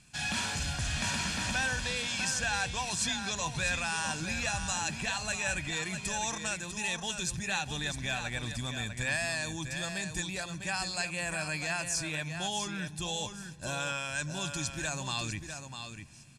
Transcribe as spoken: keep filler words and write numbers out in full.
Better Days, nuovo singolo per Liam Gallagher che ritorna, devo dire molto ispirato Liam Gallagher ultimamente, eh? ultimamente Liam Gallagher ragazzi è molto, eh, è molto ispirato Mauri.